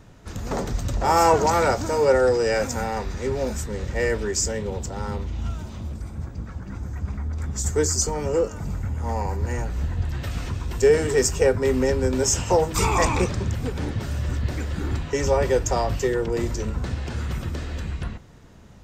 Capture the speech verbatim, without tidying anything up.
Oh, why'd I throw it early that time? He wants me every single time. Just twist this on the hook. Oh, man. Dude has kept me mending this whole game. He's like a top tier Legion.